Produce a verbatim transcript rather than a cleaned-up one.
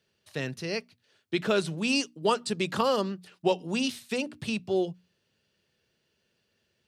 authentic because we want to become what we think people